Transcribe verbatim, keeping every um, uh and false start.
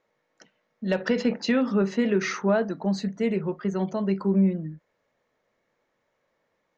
La préfecture refait le choix de consulter les représentants des communes.